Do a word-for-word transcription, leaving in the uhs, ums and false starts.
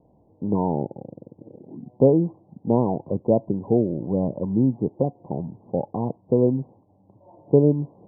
Now, there is now a gaping hole where a major platform for art films, films